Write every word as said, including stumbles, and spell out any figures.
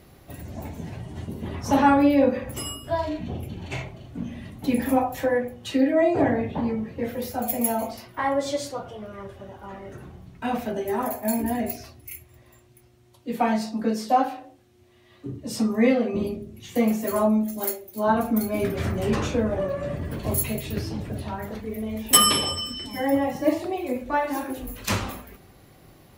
So how are you? Good. Do you come up for tutoring or are you here for something else? I was just looking around for the art. Oh, for the art. Oh, nice. You find some good stuff? There's some really neat things. They're all like, a lot of them are made with nature and or pictures and photography of nature. Very nice. Nice to meet you. Bye now.